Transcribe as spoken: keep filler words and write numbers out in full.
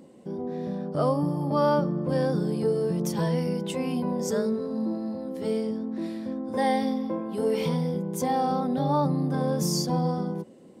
Oh, what will your tired dreams unveil? Let your head down on the soft